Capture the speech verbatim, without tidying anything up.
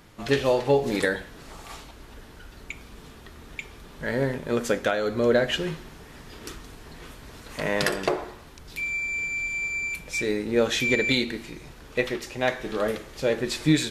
Digital voltmeter. Right here, it looks like diode mode actually. And see, you'll should get a beep if you, if it's connected right. So if its fuse is